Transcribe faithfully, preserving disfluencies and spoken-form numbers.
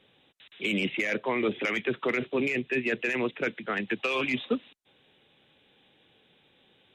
iniciar con los trámites correspondientes. Ya tenemos prácticamente todo listo.